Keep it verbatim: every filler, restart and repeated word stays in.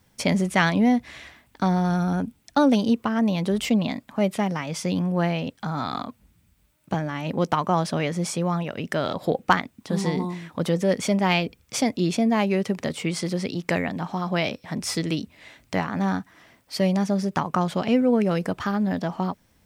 前是这样，因为呃，二零一八年就是去年会再来，是因为呃，本来我祷告的时候也是希望有一个伙伴，就是我觉得现在现以现在 YouTube 的趋势，就是一个人的话会很吃力，对啊，那所以那时候是祷告说，哎，如果有一个 partner 的话，